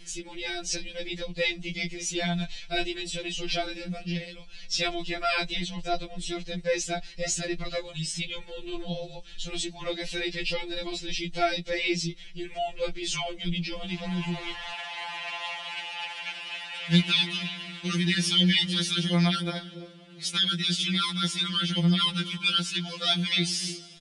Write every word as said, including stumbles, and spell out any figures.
testimonianza di una vita autentica e cristiana alla dimensione sociale del Vangelo. Siamo chiamati, ha esortato Monsignor Tempesta, a essere protagonisti di un mondo nuovo. Sono sicuro che farete ciò nelle vostre città e paesi. Il mondo ha bisogno di giovani come voi. Pertanto, provvidenzialmente questa giornata stava destinata a essere una giornata che per assicurare